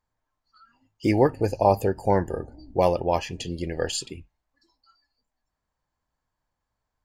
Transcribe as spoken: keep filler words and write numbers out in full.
He worked with Arthur Kornberg while at Washington University.